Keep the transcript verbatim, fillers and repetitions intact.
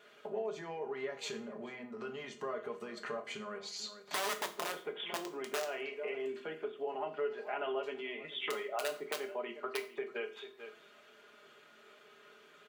What was your reaction when the news broke of these corruption arrests? Most extraordinary day in FIFA's one hundred eleven year history. I don't think anybody predicted that